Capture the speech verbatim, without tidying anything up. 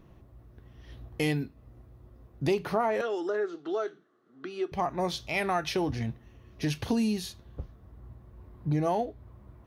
And they cried, oh, let his blood be upon us and our children. Just please, you know,